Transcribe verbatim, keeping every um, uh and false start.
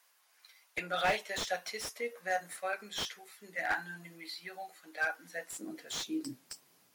Im Bereich der Statistik werden folgende Stufen der Anonymisierung von Datensätzen unterschieden.